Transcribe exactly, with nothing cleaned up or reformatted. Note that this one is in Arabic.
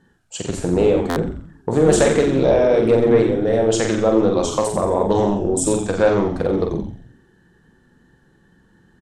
مشاكل فنيه وكده، وفي مشاكل آه، جانبيه اللي هي مشاكل بقى من الاشخاص مع بعضهم وسوء التفاهم والكلام ده كله.